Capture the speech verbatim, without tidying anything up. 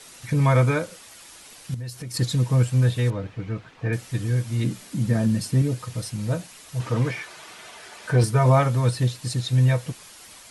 Şu numarada meslek seçimi konusunda şey var. Çocuk tereddüt ediyor. Bir ideal mesleği yok kafasında. Oturmuş. Kızda vardı, o seçti, seçimini yaptık.